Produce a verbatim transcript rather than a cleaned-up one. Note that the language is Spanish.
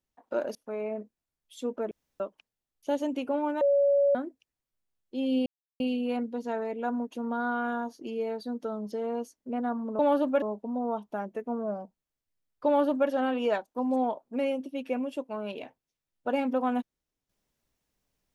eh, fue súper lindo. O sea, sentí como una y, y empecé a verla mucho más y eso, entonces me enamoró como súper, como bastante como, como su personalidad, como me identifiqué mucho con ella. Por ejemplo, cuando